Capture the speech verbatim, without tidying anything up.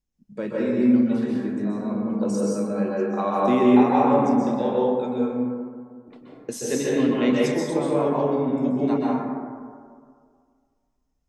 bei denen die noch nicht gewählt haben und dass das dann halt AfD, aber sind ja auch, ähm, es ist ja nicht nur ein Rechtsruck, sondern auch ein Ruck nach